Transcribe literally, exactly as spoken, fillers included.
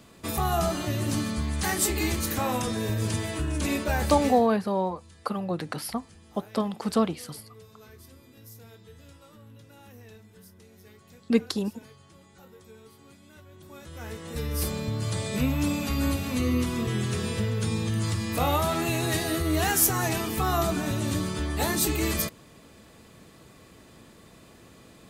어떤 거에서 그런 걸 느꼈어? 어떤 구절이 있었어? 느낌?